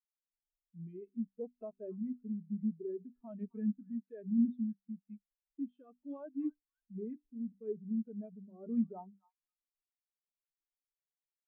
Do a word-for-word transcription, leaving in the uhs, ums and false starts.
में इक हफ्ता पैह्लें खरीदी दी ब्रेड खाने परैंत्त बेचैनी मसूस कीती ते शक्क होआ जे में फूड पाइजनिंग कन्नै बमार होई जाङ।